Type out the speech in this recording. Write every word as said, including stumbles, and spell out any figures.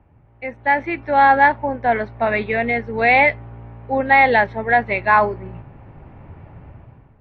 Está situada junto a los Pabellones Güell, una de las obras de Gaudí.